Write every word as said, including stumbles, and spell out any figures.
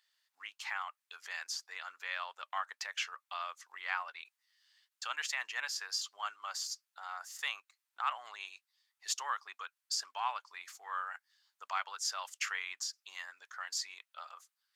recount events. They unveil the architecture of reality. To understand Genesis, one must uh, think not only historically but symbolically, for the Bible itself trades in the currency of